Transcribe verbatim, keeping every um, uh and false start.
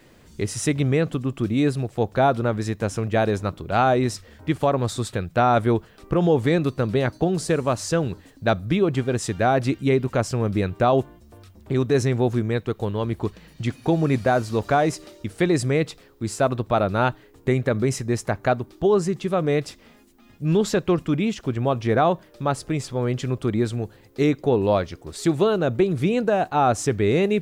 Esse segmento do turismo focado na visitação de áreas naturais, de forma sustentável, promovendo também a conservação da biodiversidade e a educação ambiental e o desenvolvimento econômico de comunidades locais. E, felizmente, o estado do Paraná tem também se destacado positivamente no setor turístico de modo geral, mas principalmente no turismo ecológico. Silvana, bem-vinda à C B N.